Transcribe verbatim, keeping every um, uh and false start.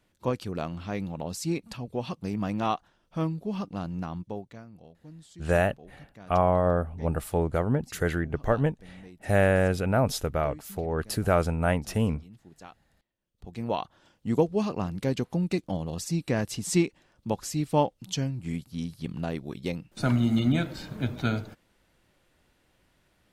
該橋梁係俄羅斯透過克里米亞向烏克蘭南部嘅俄軍輸送補給嘅。That our wonderful government, Treasury Department, has announced about for twenty nineteen. 普京話：如果烏克蘭繼續攻擊俄羅斯嘅設施，莫斯科將予以嚴厲回應。